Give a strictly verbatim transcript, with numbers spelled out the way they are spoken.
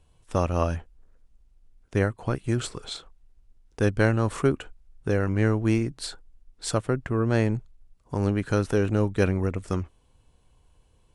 thought I. They are quite useless. They bear no fruit. They are mere weeds, suffered to remain only because there is no getting rid of them.